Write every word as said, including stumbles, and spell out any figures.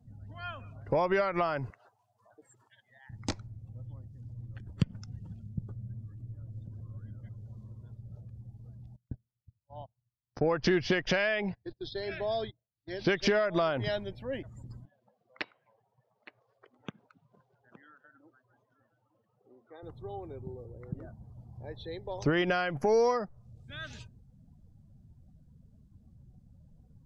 twelve yard line. Four, two, six, hang. Hit the same ball. Hit six same yard ball line. Beyond the three. You're kind of throwing it a little, Andy. Yeah. All right, same ball. Three, nine, four.